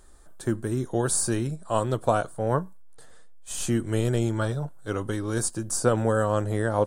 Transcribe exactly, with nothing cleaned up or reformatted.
to B or C on the platform, shoot me an email. It'll be listed somewhere on here. I'll